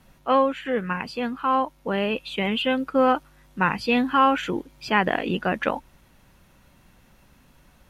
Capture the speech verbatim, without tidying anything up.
欧氏马先蒿为玄参科马先蒿属下的一个种。